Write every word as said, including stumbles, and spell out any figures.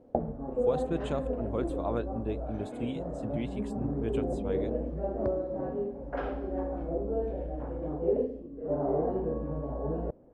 Forstwirtschaft und holzverarbeitende Industrie sind die wichtigsten Wirtschaftszweige.